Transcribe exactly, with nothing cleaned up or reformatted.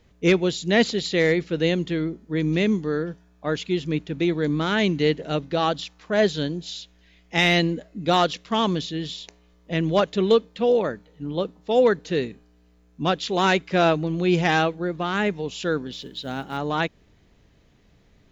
It was necessary for them to remember, or excuse me, to be reminded of God's presence and God's promises and what to look toward and look forward to. Much like uh, when we have revival services. I, I like